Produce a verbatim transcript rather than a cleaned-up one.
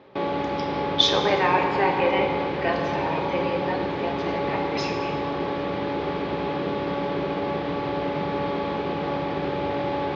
Sobera hartzeak ere gatza arterietan jatzaren karpesake.